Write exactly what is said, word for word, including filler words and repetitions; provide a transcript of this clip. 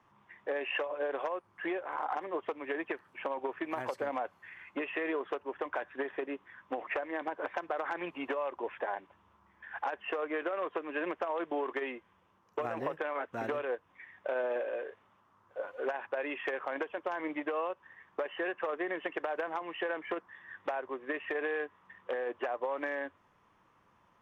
شاعرها توی همین استاد مجاهدی که شما گفتید من خاطرم هست یه شعری استاد گفتم قصیده خیلی محکمی هم هست، اصلا برای همین دیدار گفتند. از شاگردان استاد مجاهدی مثلا آقای برگه‌ای بازم خاطرم هست دیدار رهبری شعرخوانی داشتن تو همین دیدار و شعر تازه نوشتن که بعداً همون شعرم شد برگزیده شعر جوان